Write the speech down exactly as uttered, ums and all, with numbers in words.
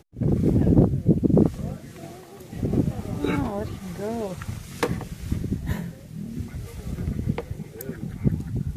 Oh, let him go.